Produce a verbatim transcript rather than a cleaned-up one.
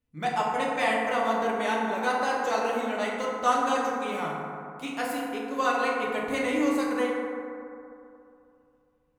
ਮੈਂ ਆਪਣੇ ਭੈਣ ਭਰਾਵਾਂ ਦਰਮਿਆਨ ਲਗਾਤਾਰ ਚੱਲ ਰਹੀ ਲੜਾਈ ਤੋਂ ਤੰਗ ਆ ਚੁੱਕੀ ਹਾਂ। ਕੀ ਅਸੀਂ ਇੱਕ ਵਾਰ ਲਈ ਇਕੱਠੇ ਨਹੀਂ ਹੋ ਸਕਦੇ?